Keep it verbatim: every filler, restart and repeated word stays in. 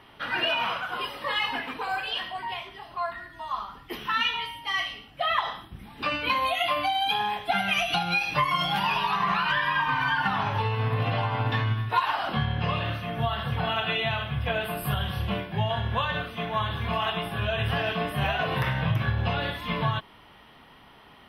It's time to party or get into Harvard Law. Time to study. Go! What does she want? She want to be out because the sun she warm. What does she want? She want to be study, study, study. What does she want?